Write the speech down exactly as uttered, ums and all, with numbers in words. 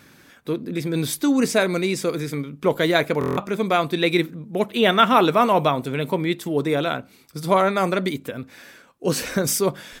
Då liksom en stor ceremoni så liksom plockar Jerka bort pappret från Bounty, lägger bort ena halvan av Bounty, för den kommer ju i två delar. Så tar han den andra biten. Och sen så